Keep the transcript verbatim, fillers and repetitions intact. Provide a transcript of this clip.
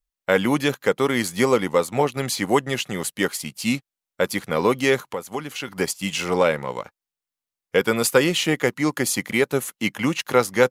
о людях, которые сделали возможным сегодняшний успех сети, о технологиях, позволивших достичь желаемого. Это настоящая копилка секретов и ключ к разгадке